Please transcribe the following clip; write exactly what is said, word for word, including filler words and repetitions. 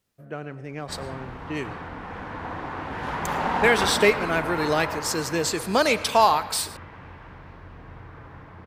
I've done everything else I wanted to do. There's a statement I've really liked that says this: if money talks,